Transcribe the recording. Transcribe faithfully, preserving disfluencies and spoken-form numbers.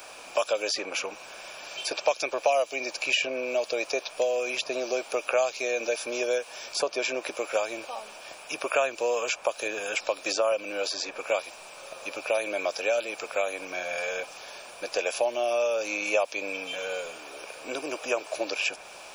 pak agresiv më shumë. Se të paktën përpara prindit kishin autoritet, po ishte një lloj përkrahje ndaj fëmijëve, sot jo që nuk i përkrahin. I përkrahin, po është pak është pak bizare mënyra se si i përkrahin. I përkrahin me materiale, i përkrahin me me telefona, i japin nuk nuk jam kundër që